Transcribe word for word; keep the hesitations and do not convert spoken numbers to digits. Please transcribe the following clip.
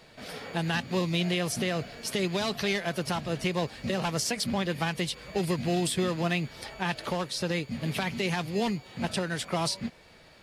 And that will mean they'll stay, stay well clear at the top of the table. They'll have a six-point advantage over Bohs, who are winning at Cork City. In fact, they have won at Turner's Cross.